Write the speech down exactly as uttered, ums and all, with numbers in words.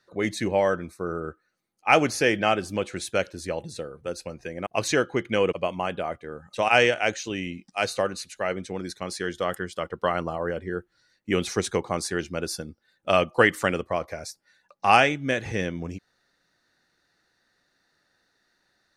way too hard and for, I would say, not as much respect as y'all deserve. That's one thing. And I'll share a quick note about my doctor. So I actually, I started subscribing to one of these concierge doctors, Doctor Brian Lowry out here. He owns Frisco Concierge Medicine, a great friend of the podcast. I met him when he